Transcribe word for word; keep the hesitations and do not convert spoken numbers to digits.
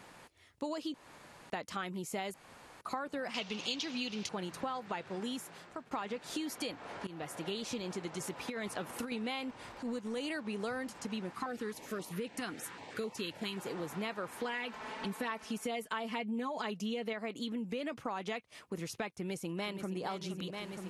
But what he that time, he says, MacArthur had been interviewed in twenty twelve by police for Project Houston, the investigation into the disappearance of three men who would later be learned to be MacArthur's first victims. Gauthier claims it was never flagged. In fact, he says, I had no idea there had even been a project with respect to missing men from the L G B T.